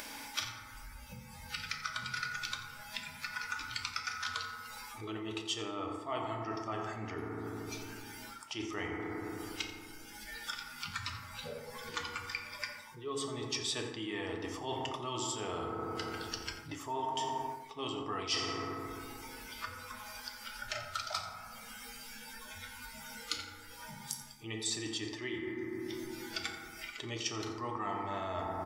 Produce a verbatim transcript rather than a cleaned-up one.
I'm going to make it uh, five hundred, five hundred G-frame. You also need to set the uh, default close uh, default close operation. You need to set it to three to make sure the program uh,